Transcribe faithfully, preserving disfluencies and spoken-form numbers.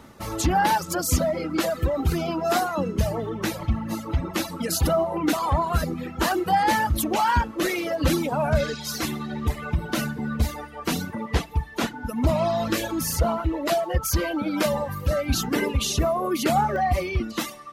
Just to save you from being alone. You stole my heart, and that's what really hurts. The morning sun, when it's in your face, really shows your age.